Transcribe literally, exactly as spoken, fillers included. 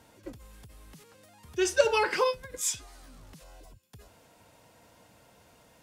There's no more cards!